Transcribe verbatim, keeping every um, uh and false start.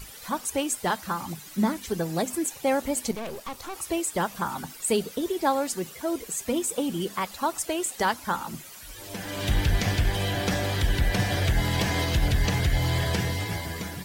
Talkspace dot com. Match with a licensed therapist today at Talkspace dot com. Save eighty dollars with code space eighty at Talkspace dot com.